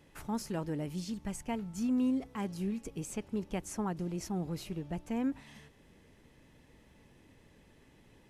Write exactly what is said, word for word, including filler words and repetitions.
En France, lors de la vigile pascale, dix mille adultes et sept mille quatre cents adolescents ont reçu le baptême.